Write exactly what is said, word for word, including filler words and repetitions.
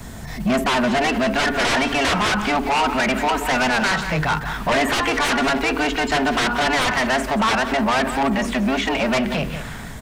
ये सार्वजनिक वितरण प्रणाली के लाभार्थियों को चौबीस सेवन अनाज देगा। ओडिशा के खाद्य मंत्री कृष्ण चंद्र पात्रा ने आठ अगस्त को भारत में वर्ल्ड फूड डिस्ट्रीब्यूशन इवेंट के